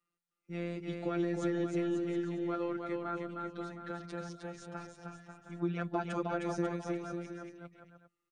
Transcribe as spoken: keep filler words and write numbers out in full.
Eh, ¿y cuál es el, el, el jugador que más minutos en cancha está? Y William Pacho aparece.